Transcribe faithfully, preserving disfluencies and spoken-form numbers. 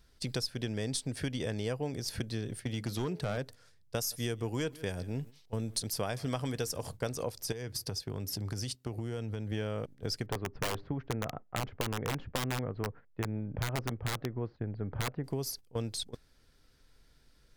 wichtig das für den Menschen, für die Ernährung ist, für die, für die Gesundheit, dass wir berührt werden. Und im Zweifel machen wir das auch ganz oft selbst, dass wir uns im Gesicht berühren, wenn wir, es gibt also zwei Zustände, Anspannung, Entspannung, also den Parasympathikus, den Sympathikus und